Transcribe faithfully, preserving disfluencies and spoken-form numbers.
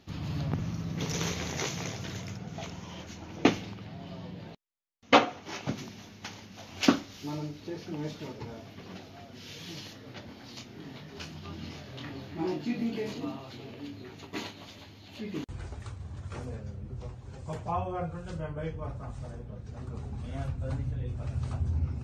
మనం చేసిన వేస్ట్ అవుతుంది మనం చీటింగ్ చీటింగ్ ఒక పావు గంట ఉంటే మేము బయటకు వస్తాం సార్ అయిపోతుంది